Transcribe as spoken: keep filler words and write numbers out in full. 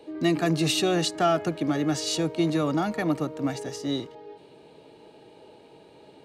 年間じゅっ勝した時もありますし、賞金女王を何回も取ってましたし。